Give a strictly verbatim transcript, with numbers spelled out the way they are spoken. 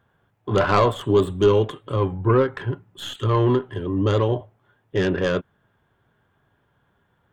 The house was built of brick, stone, and metal, and had